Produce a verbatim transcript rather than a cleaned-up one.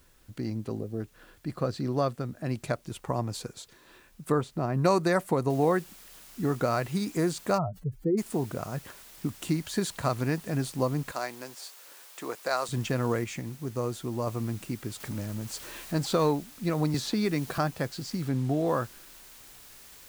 being delivered because he loved them and he kept his promises. Verse nine, know therefore the Lord your God, he is God, the faithful God, who keeps his covenant and his loving kindness to a thousand generations with those who love him and keep his commandments. And so, you know, when you see it in context, it's even more